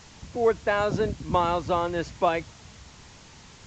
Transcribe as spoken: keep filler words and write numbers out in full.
four thousand miles on this bike.